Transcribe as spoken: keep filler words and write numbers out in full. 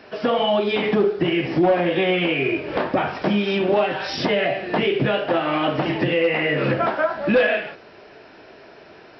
Son, il est tout défoiré parce qu'il watchait des plats dans vitrine. Le